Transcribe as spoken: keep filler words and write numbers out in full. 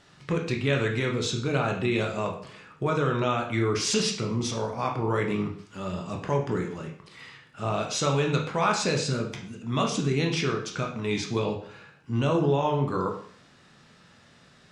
put together give us a good idea of whether or not your systems are operating uh, appropriately. Uh, so in the process of, most of the insurance companies will no longer